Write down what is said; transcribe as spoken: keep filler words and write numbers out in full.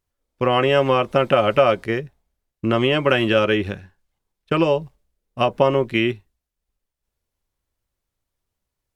ਪੁਰਾਣੀਆਂ ਇਮਾਰਤਾਂ ਢਾਹ ਢਾਹ ਕੇ ਨਵੀਆਂ ਬਣਾਈ ਜਾ ਰਹੀ ਹੈ। ਚਲੋ ਆਪਾਂ ਨੂੰ ਕੀ।